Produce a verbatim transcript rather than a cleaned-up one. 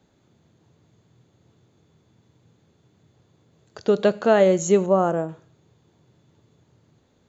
кто такая зевара